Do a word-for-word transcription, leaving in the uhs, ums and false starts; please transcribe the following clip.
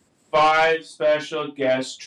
five special guest